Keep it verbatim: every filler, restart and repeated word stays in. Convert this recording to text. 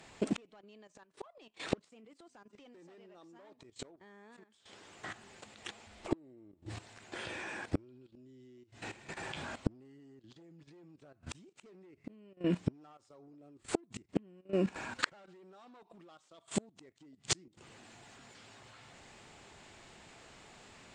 teto anina zany foany ohatr'izay indray zao zany tena tenenina aminao de zao ny ny lemlemdradiky ane nazahoana ny fody ka le namako lasa fody ankehitriny